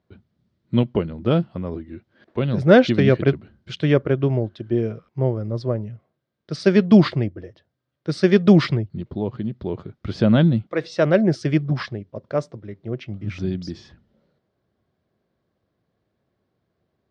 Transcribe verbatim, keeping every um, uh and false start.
Ну, понял, да, аналогию? Понял? Знаешь, что я, прид... что я придумал тебе новое название? Ты соведушный, блядь. Ты соведушный. Неплохо, неплохо. Профессиональный? Профессиональный соведушный. Подкаста, блядь, не очень бежит. Заебись.